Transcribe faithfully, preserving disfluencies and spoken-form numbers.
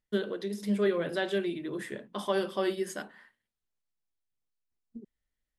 是我第一次听说有人在这里留学，啊好有好有意思啊。